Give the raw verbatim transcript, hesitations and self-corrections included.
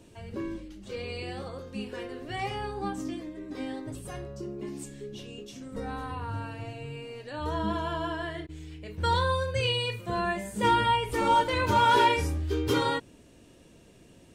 Jail, behind the veil, lost in the mail, the sentiments she tried on. If only for sides otherwise.